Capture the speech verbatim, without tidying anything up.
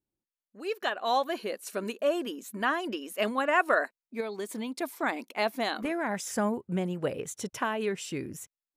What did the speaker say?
We've got all the hits from the eighties, nineties, and whatever. You're listening to Frank F M. There are so many ways to tie your shoes.